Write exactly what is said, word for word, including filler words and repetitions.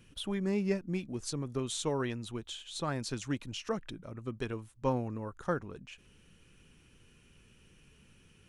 So we may yet meet with some of those saurians which science has reconstructed out of a bit of bone or cartilage.